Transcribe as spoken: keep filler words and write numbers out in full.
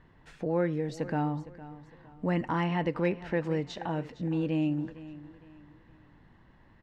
four years ago, when I had the great privilege of meeting